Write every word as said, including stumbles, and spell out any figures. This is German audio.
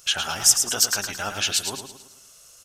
Reis oder skandinavisches Wurst?